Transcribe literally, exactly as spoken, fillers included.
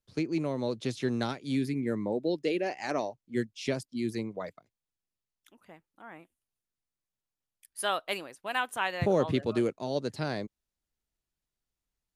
completely normal. Just you're not using your mobile data at all. You're just using Wi-Fi. Okay. All right. So anyways, went outside. And Poor people do it all the time.